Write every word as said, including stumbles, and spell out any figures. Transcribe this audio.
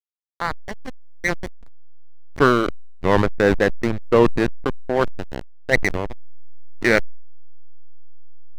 Uh, for Norma says that seems so disproportionate. Thank you, Norma. Yeah.